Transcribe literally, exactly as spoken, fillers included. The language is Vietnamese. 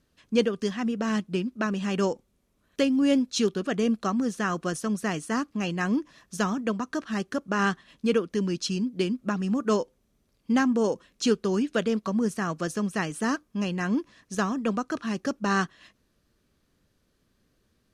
nhiệt độ từ hai mươi ba đến ba mươi hai độ. Tây Nguyên, chiều tối và đêm có mưa rào và dông rải rác, ngày nắng, gió Đông Bắc cấp hai, cấp ba, nhiệt độ từ mười chín đến ba mươi mốt độ. Nam Bộ, chiều tối và đêm có mưa rào và dông rải rác, ngày nắng, gió Đông Bắc cấp hai, cấp ba,